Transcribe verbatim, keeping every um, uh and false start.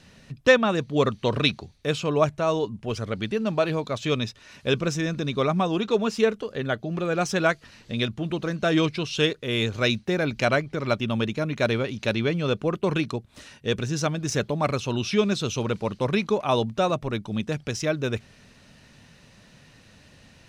Tema de Puerto Rico, eso lo ha estado pues repitiendo en varias ocasiones el presidente Nicolás Maduro, y como es cierto, en la cumbre de la CELAC, en el punto treinta y ocho, se eh, reitera el carácter latinoamericano y, caribe, y caribeño de Puerto Rico, eh, precisamente se toman resoluciones sobre Puerto Rico adoptadas por el Comité Especial de Desarrollo